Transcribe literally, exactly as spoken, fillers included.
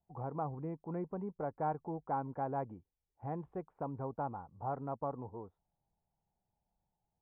घरमा हुने कुनै पनि प्रकारको कामका लागि ह्यान्डसेक सम्झौतामा भर नपर्नुहोस्।